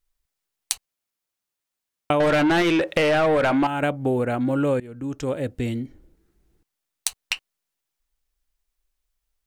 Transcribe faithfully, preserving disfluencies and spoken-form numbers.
Aora Nile e aora ma rabora moloyo duto e piny.